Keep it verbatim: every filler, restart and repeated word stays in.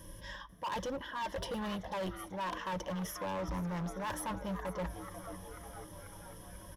but I didn't have too many plates that had any swirls on them, so that's something I definitely